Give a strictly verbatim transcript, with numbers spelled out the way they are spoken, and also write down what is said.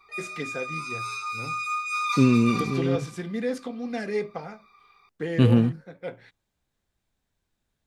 es quesadilla, ¿no? Mm. Entonces tú le vas a decir, mira, es como una arepa, pero... Uh-huh.